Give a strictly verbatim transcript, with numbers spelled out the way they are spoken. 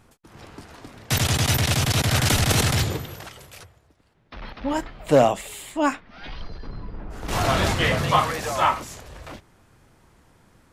What the fuck? This game fucking sucks.